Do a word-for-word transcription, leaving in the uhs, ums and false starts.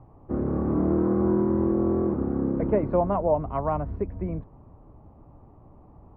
Okay, so on that one I ran a sixteen